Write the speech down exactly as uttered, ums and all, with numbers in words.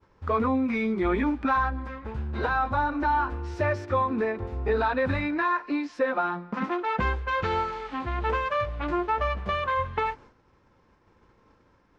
Con un niño y un plan, la banda se esconde en la neblina y se va.